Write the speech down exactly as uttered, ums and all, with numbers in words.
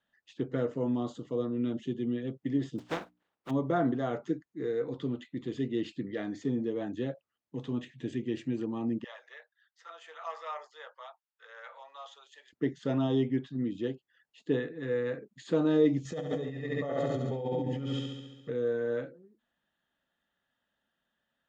İşte performansı falan önemsediğimi hep bilirsin sen. Ama ben bile artık, eee, otomatik vitese geçtim. Yani senin de bence otomatik vitese geçme zamanın geldi. Sana şöyle az arıza yapan, eee, ondan sonra seni pek sanayiye götürmeyecek, işte, eee, sanayiye gitsen bile yedek parçası bol, ucuz, eee